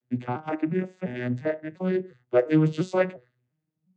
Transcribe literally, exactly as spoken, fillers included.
I could be a fan technically, but it was just like